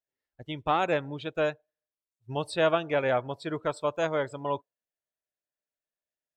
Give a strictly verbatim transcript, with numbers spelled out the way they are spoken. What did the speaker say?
A tím pádem můžete v moci evangelia, v moci Ducha Svatého, jak za malou